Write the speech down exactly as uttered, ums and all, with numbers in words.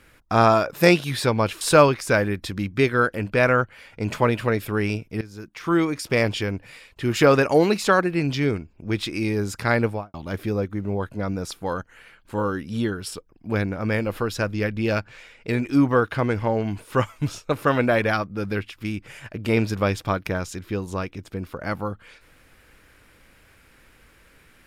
Uh, thank you so much. So excited to be bigger and better in twenty twenty-three. It is a true expansion to a show that only started in June, which is kind of wild. I feel like we've been working on this for for years. When Amanda first had the idea in an Uber coming home from from a night out that there should be a games advice podcast, it feels like it's been forever.